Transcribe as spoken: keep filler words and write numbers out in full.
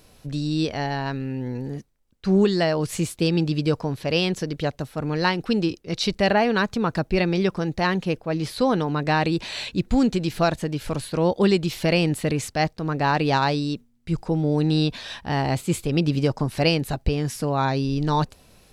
di ehm, tool o sistemi di videoconferenza o di piattaforme online, quindi ci terrei un attimo a capire meglio con te anche quali sono magari i punti di forza di Force o le differenze rispetto magari ai più comuni eh, sistemi di videoconferenza, penso ai noti